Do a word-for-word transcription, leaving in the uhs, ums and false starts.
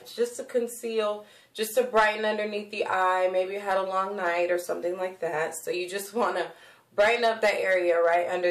It's just to conceal, just to brighten underneath the eye. Maybe you had a long night or something like that. So you just want to brighten up that area right under